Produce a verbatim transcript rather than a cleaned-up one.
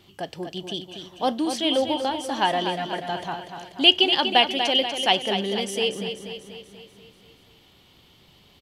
दिक्कत होती थी और दूसरे लोगों का सहारा लेना पड़ता था। लेकिन अब बैटरी चालित साइकिल मिलने से